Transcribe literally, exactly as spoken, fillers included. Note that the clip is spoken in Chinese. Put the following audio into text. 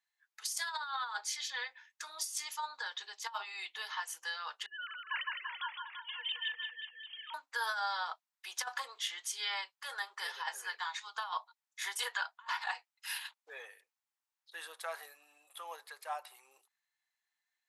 不像，其实中西方的这个教育对孩子的这的比较更直接，更能给孩子感受到直接的爱。对，所以说家庭中国的家庭